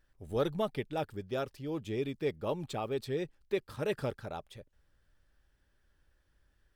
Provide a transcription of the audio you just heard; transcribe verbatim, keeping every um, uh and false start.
વર્ગમાં કેટલાક વિદ્યાર્થીઓ જે રીતે ગમ ચાવે છે તે ખરેખર ખરાબ છે.